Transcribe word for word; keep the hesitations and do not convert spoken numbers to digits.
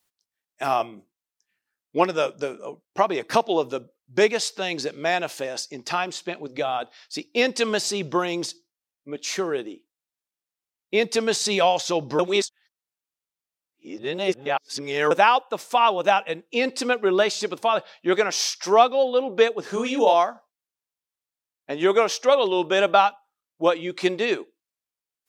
Um, one of the, the probably a couple of the biggest things that manifest in time spent with God. See, intimacy brings maturity. Intimacy also brings, without the Father, without an intimate relationship with the Father, you're going to struggle a little bit with who you are, and you're going to struggle a little bit about what you can do.